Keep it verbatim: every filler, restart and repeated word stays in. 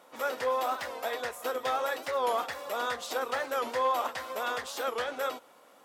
بربوا أي لسر باليتوا بام شرنا بوا بام شرنا